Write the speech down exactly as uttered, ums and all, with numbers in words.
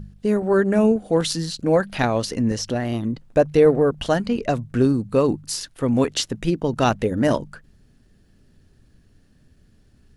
There were no horses nor cows in this land, but there were plenty of blue goats from which the people got their milk.